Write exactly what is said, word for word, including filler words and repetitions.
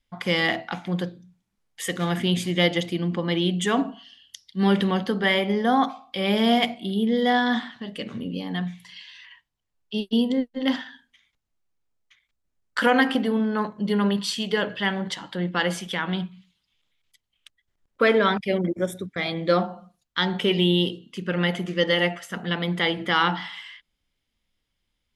che appunto secondo me finisci di leggerti in un pomeriggio, molto molto bello, e il... perché non mi viene? Il Cronache di un, di un omicidio preannunciato, mi pare si chiami. Quello anche è un libro stupendo, anche lì ti permette di vedere questa, la mentalità